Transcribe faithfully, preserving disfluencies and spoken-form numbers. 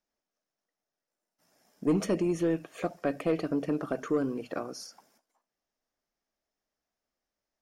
Winterdiesel flockt bei kälteren Temperaturen nicht aus.